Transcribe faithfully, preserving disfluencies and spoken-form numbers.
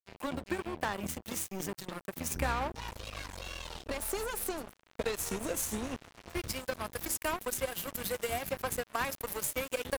Quando perguntarem se precisa de nota fiscal... Precisa sim. Precisa sim. Pedindo a nota fiscal, você ajuda o G D F a fazer mais por você e ainda